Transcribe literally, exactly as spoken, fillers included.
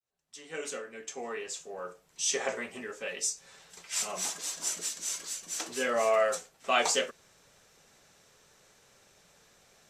Geos are notorious for shattering in your face. Um, there are five separate